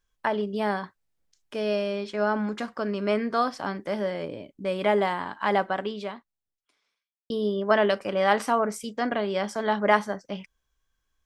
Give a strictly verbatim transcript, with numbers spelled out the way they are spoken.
alineada, que llevaba muchos condimentos antes de, de ir a la, a la parrilla. Y bueno, lo que le da el saborcito en realidad son las brasas. Es